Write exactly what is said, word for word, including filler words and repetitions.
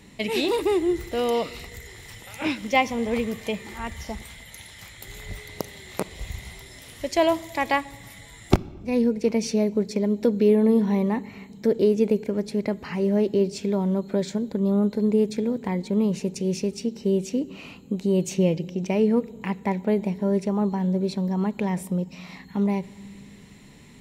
আর কি। তো যাই সামনে বাড়ি ঘুরতে। আচ্ছা তো চলো টাটা। যাই হোক, যেটা শেয়ার করছিলাম, তো বেরোনোই হয় না। তো এই যে দেখতে পাচ্ছ, এটা ভাই হয়, এর ছিল অন্নপ্রাশন, তো নিমন্ত্রণ দিয়েছিল, তার জন্য এসেছি এসেছি খেয়েছি গিয়েছি আর কি। যাই হোক, আর তারপরে দেখা হয়েছে আমার বান্ধবীর সঙ্গে, আমার ক্লাসমেট। আমরা